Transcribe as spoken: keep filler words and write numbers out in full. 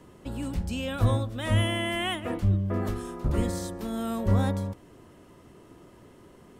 You dear old man, whisper what